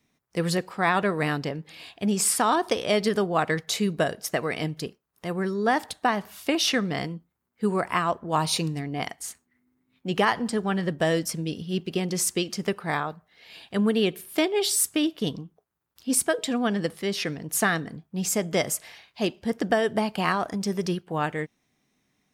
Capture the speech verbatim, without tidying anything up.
There was a crowd around him, and he saw at the edge of the water two boats that were empty. They were left by fishermen who were out washing their nets. And he got into one of the boats, and he began to speak to the crowd. And when he had finished speaking, he spoke to one of the fishermen, Simon, and he said this, "Hey, put the boat back out into the deep water